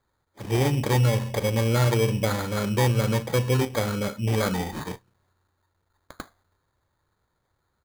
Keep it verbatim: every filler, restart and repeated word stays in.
rientra inoltre nell'area urbana della metropolitana milanese.